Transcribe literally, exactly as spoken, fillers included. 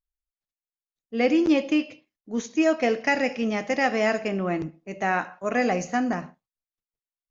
Lerinetik guztiok elkarrekin atera behar genuen, eta horrela izan da.